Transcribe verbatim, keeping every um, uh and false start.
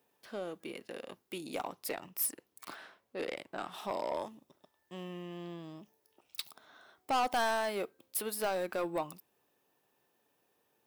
特别的必要这样子。对，然后嗯，不知道大家有知不知道有一个网